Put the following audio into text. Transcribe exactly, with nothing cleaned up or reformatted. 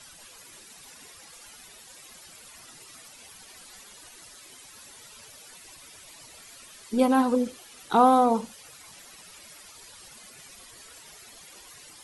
يا لهوي. اه.